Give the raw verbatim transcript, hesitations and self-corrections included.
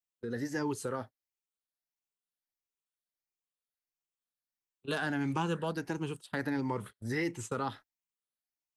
لذيذ قوي الصراحه. لا انا من بعد البعد التالت ما شفتش حاجه تانية لمارفل، زهقت الصراحه.